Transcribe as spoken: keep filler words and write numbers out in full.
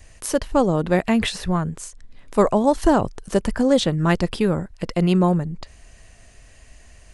that followed were anxious ones, for all felt that a collision might occur at any moment.